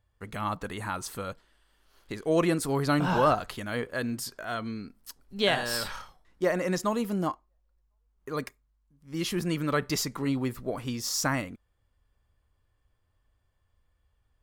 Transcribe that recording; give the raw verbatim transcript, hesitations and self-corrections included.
regard that he has for his audience or his own work, you know, and um, yes, uh, yeah, and, and it's not even that, like, the issue isn't even that I disagree with what he's saying.